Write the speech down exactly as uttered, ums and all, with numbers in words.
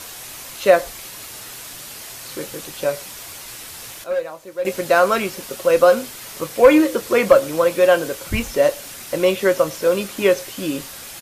Check. Just wait for it to check. Alright, I'll say ready for download. You just hit the play button. Before you hit the play button, you want to go down to the preset and make sure it's on Sony P S P.